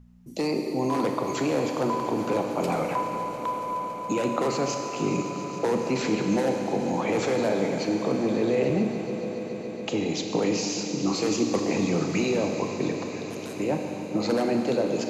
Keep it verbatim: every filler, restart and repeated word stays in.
Que uno le confía es cuando cumple la palabra. Y hay cosas que Oti firmó como jefe de la delegación con el E L N que después, no sé si porque se le olvida o porque le olvida, no solamente las